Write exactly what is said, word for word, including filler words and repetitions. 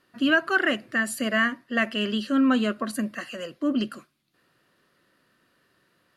La alternativa correcta será la que elige un mayor porcentaje del público.